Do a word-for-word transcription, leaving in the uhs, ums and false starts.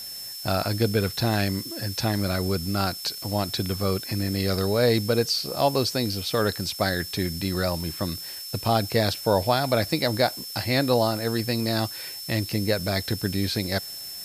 uh, a good bit of time, and time that I would not want to devote in any other way. But it's all those things have sort of conspired to derail me from the podcast for a while. But I think I've got a handle on everything now and can get back to producing